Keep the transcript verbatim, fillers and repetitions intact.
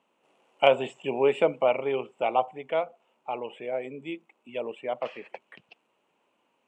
Es distribueixen per rius de l'Àfrica a l'Oceà Índic i a l'Oceà Pacífic.